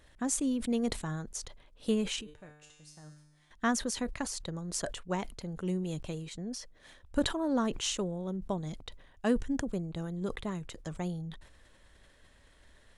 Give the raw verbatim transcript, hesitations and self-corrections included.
As the evening advanced, here she perched herself, as was her custom on such wet and gloomy occasions, put on a light shawl and bonnet, opened the window and looked out at the rain.